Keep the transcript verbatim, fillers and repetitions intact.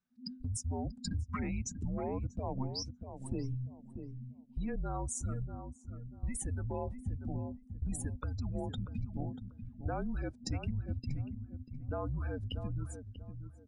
smoked and prayed all the towers, saying, Hear now, son, listen above people, listen better water people, now you have taken pity, now you have given us